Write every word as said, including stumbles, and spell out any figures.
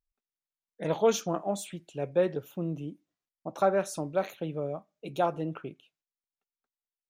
Elle rejoint ensuite la baie de Fundy en traversant Black River et Garden Creek.